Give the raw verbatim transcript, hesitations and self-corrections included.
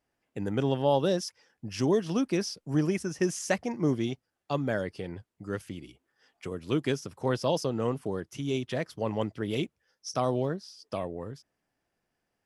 In the middle of all this, George Lucas releases his second movie, American Graffiti. George Lucas, of course, also known for T H X one one three eight, Star Wars, Star Wars,